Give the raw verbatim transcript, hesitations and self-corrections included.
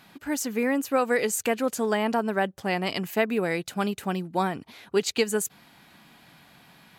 Perseverance rover is scheduled to land on the Red Planet in February twenty twenty-one, which gives us